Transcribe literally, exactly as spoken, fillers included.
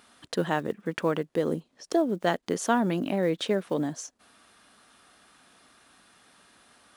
to have it," retorted Billy, still with that disarming, airy cheerfulness.